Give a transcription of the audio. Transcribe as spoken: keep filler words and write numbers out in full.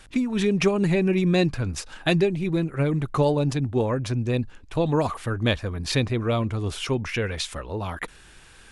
He was in John Henry Menton's, and then he went round to Collins and Ward's, and then Tom Rockford met him and sent him round to the sub-sheriffs for the lark.